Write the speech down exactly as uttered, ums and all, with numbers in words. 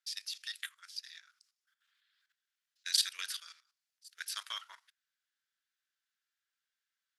c'est typique, quoi. C'est, euh, ça doit être, euh, ça doit être sympa, quoi.